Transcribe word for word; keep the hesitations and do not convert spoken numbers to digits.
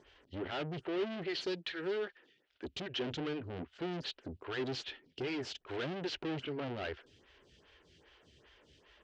You have before you, he said to her, the two gentlemen who influenced the greatest, gayest, grandest portion of my life.